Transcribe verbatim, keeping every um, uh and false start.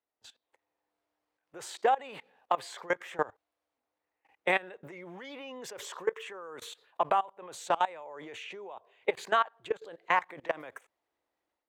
The study of Scripture and the readings of Scriptures about the Messiah or Yeshua, it's not just an academic thing.